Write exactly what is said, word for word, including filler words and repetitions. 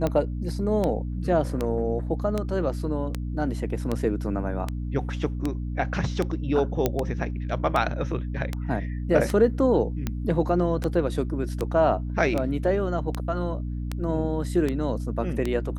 なんか、で、その、じゃあ、その、他の、例えば、その、何でしたっけ、その生物の名前は。緑色、あ、褐色硫黄光合成細菌。あ、まあまあ、そうです。はい。はい。で、はい、それと、うん、で、他の、例えば植物とか、はい、似たような他の、の種類のそのバクテリアとか、